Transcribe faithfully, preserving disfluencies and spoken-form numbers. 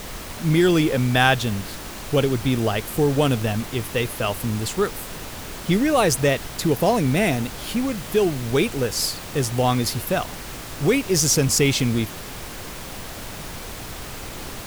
merely imagined what it would be like for one of them if they fell from this roof. He realized that to a falling man, he would feel weightless as long as he fell. Weight is a sensation we've